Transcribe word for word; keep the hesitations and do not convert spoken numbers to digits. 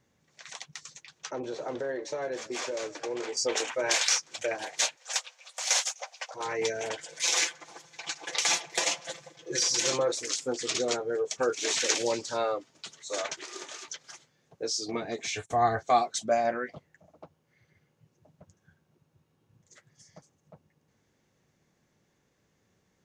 I'm just, I'm very excited because one of the simple facts that I, uh, this is the most expensive gun I've ever purchased at one time. So, this is my extra Firefox battery.